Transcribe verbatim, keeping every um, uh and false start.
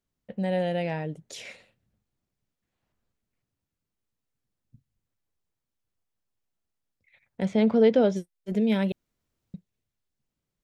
Nerelere geldik? Ya senin kolayı da özledim ya.